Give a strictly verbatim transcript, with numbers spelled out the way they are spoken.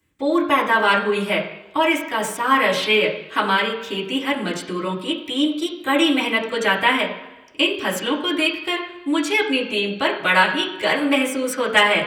भरपूर पैदावार हुई है और इसका सारा श्रेय हमारी खेतीहर मजदूरों की टीम की कड़ी मेहनत को जाता है। इन फसलों को देखकर मुझे अपनी टीम पर बड़ा ही गर्व महसूस होता है।